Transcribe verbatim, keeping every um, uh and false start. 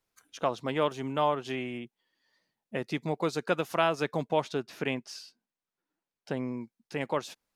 escalas maiores e menores, e é tipo uma coisa, cada frase é composta diferente, tem, tem acordes